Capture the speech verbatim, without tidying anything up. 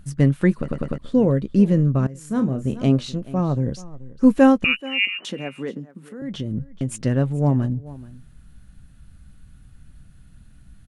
has been frequently deplored even by some of the ancient fathers, who felt they should have written virgin instead of woman.